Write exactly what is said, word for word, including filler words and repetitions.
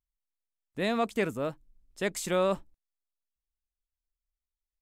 電話来てるぞ。チェックしろ。